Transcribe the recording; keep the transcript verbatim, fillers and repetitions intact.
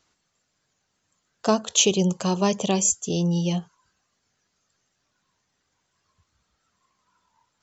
Как черенковать растения.